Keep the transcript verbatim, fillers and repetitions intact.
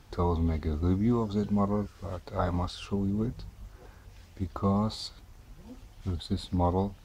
to make a review of that model, but I must show you it, because with this model